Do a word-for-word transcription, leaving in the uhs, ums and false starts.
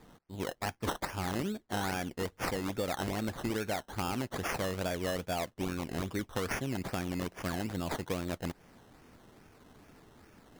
at this time. Um, it's, uh, you go to I am a theater dot com. It's a show that I wrote about being an angry person and trying to make friends and also growing up in